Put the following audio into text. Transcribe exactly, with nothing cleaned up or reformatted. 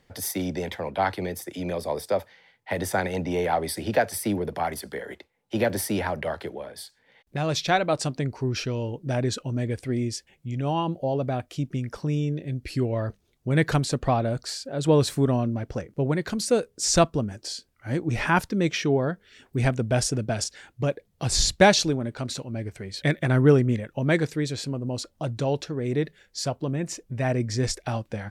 to see the internal documents, the emails, all this stuff. Had to sign an N D A, obviously. He got to see where the bodies are buried. He got to see how dark it was. Now let's chat about something crucial, that is omega threes. You know I'm all about keeping clean and pure when it comes to products, as well as food on my plate. But when it comes to supplements, right, we have to make sure we have the best of the best, but especially when it comes to omega threes. And, and I really mean it. omega threes are some of the most adulterated supplements that exist out there.